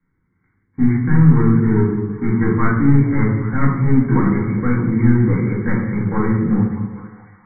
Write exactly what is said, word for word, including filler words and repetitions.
His time was ill, if the party had helped him to identify issues that affect the forest most.